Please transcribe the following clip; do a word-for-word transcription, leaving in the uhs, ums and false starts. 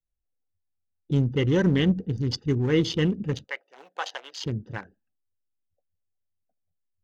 Interiorment es distribueixen respecte a un passadís central.